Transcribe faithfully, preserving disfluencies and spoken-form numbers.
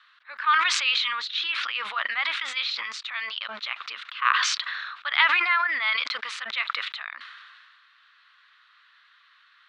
Her conversation was chiefly of what metaphysicians term the objective cast, but every now and then it took a subjective turn.